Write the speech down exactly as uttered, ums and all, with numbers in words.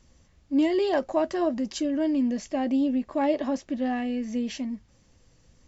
Nearly a quarter of the children in the study required hospitalization.